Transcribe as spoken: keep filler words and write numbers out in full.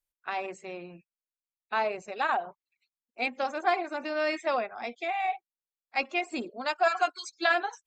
a ese, a ese lado. Entonces ahí es donde uno dice, bueno, hay que, hay que sí, una cosa son tus planos